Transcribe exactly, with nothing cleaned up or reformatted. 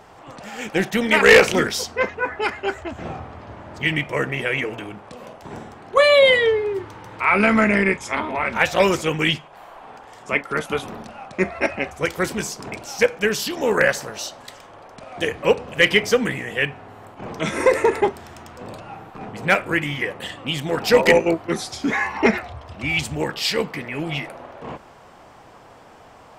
There's too many wrestlers! Excuse me, pardon me, how y'all doing? Whee! I eliminated someone! I saw somebody. It's like Christmas. It's like Christmas, except there's sumo wrestlers. They, oh, they kicked somebody in the head. He's not ready yet. Needs more choking. Oh, Needs more choking, oh yeah.